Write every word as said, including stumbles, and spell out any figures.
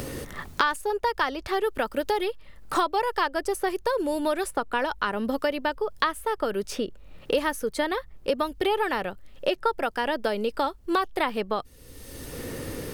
ଆସନ୍ତା କାଲିଠାରୁ ପ୍ରକୃତରେ ଖବରକାଗଜ ସହିତ ମୁଁ ମୋର ସକାଳ ଆରମ୍ଭ କରିବାକୁ ଆଶା କରୁଛି। ଏହା ସୂଚନା ଏବଂ ପ୍ରେରଣାର ଏକ ପ୍ରକାର ଦୈନିକ ମାତ୍ରା ହେବ।